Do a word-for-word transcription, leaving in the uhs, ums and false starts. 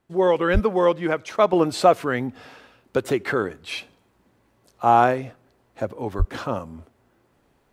world, or in the world you have trouble and suffering, but take courage. I have overcome